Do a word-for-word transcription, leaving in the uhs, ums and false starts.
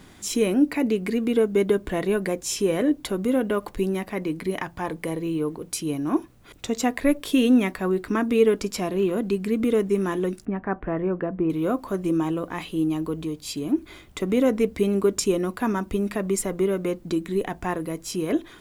Chieng' ka digri biro bedo prariyo gachiel to biro dok piny nyaka digri apar gariyo gotieno. To chakre kiny nyaka wik mabiro tich ariyo digri biro dhi malo nyaka prariyo gabiriyo kodhi malo ahinya godiechieng'. To biro dhi piny gotieno kama piny kabisa biro bet digri apar gachiel